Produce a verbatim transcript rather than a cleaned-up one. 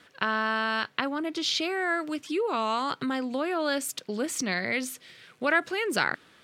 uh, I wanted to share with you all, my loyalist listeners, what our plans are.